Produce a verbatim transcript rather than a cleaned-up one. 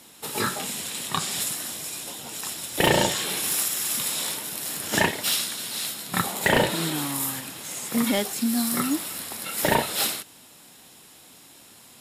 Nice. That's nice.